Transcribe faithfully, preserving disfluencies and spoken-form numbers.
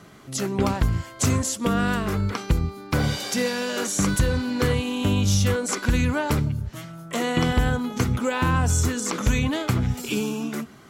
And watching smile, destinations clearer, and the grass is greener in